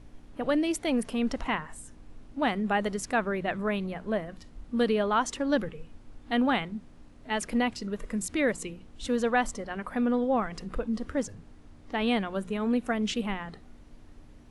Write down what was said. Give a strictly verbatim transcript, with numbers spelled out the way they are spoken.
Yet when these things came to pass, when, by the discovery that Vrain yet lived, Lydia lost her liberty, and when, as connected with a conspiracy, she was arrested on a criminal warrant and put into prison, Diana was the only friend she had.